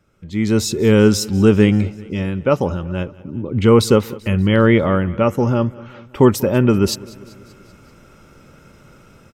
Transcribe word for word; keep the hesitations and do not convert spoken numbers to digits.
Jesus is living in Bethlehem, that Joseph and Mary are in Bethlehem towards the end of this